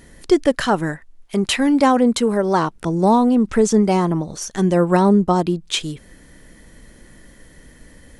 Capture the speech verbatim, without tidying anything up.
Did the cover and turned out into her lap the long imprisoned animals and their round-bodied chief.